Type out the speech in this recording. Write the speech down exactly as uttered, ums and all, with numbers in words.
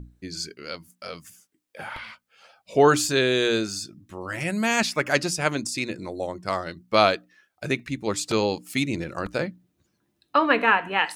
of of uh, horses, bran mash. Like I just haven't seen it in a long time, but I think people are still feeding it, aren't they? Oh my God, yes.